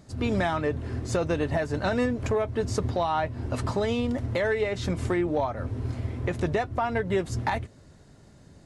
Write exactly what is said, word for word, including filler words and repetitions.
Be mounted so that it has an uninterrupted supply of clean, aeration-free water. If the depth finder gives accurate